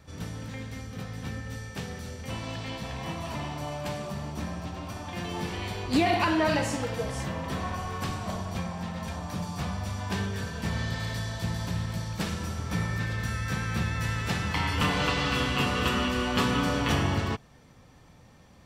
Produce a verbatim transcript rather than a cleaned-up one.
Iyan ang nanasinikos.